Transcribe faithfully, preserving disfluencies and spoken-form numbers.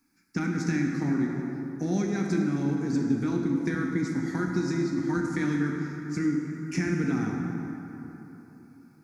To understand cardio, all you have to know is they're developing therapies for heart disease and heart failure through cannabidiol.